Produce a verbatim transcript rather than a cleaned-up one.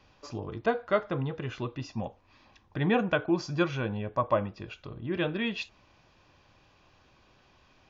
слова. Итак, как-то мне пришло письмо. Примерно такого содержания, я по памяти, что Юрий Андреевич,